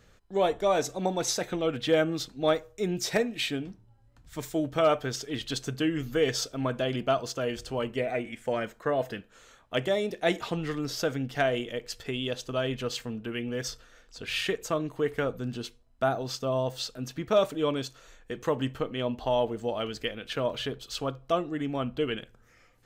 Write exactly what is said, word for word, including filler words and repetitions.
Right, guys, I'm on my second load of gems. My intention for full purpose is just to do this and my daily battle staves till I get eighty-five crafting. I gained eight hundred and seven K X P yesterday just from doing this. It's a shit ton quicker than just battle staffs, and to be perfectly honest, it probably put me on par with what I was getting at chart ships, so I don't really mind doing it.